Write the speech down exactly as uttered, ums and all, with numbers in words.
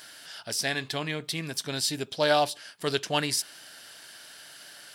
a San Antonio team that's going to see the playoffs for the twenties.